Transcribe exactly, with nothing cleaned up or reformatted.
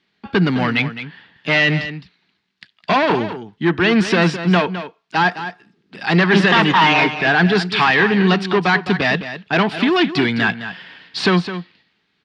up in the morning and, oh, your brain says, no, I, I never said anything like that. I'm just tired and let's go back to bed. I don't feel like doing that. So